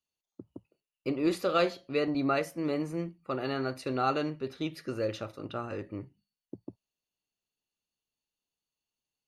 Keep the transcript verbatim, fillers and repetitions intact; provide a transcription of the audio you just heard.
In Österreich werden die meisten Mensen von einer nationalen Betriebsgesellschaft unterhalten.